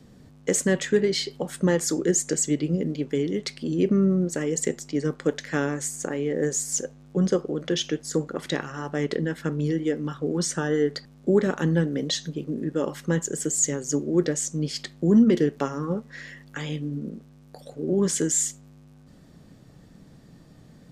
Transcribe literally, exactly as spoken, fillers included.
es natürlich oftmals so ist, dass wir Dinge in die Welt geben, sei es jetzt dieser Podcast, sei es unsere Unterstützung auf der Arbeit, in der Familie, im Haushalt oder anderen Menschen gegenüber. Oftmals ist es ja so, dass nicht unmittelbar ein großes